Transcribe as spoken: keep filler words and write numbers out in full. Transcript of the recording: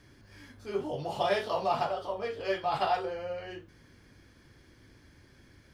คือผมบอกให้เขามาแล้วเขาไม่เคยมาเลย